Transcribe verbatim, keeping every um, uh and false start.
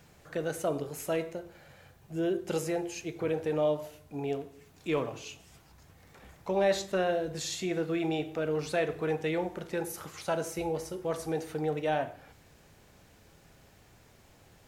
arrecadação de receita de trezentos e quarenta e nove mil euros. Com esta descida do I M I para os zero vírgula quarenta e um, pretende-se reforçar assim o orçamento familiar